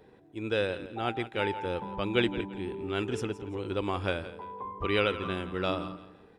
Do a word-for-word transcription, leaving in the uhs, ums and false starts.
இந்த நாட்டிற்கு அளித்த பங்களிப்பிற்கு நன்றி செலுத்தும் விதமாக பொறியாளர் தின விழா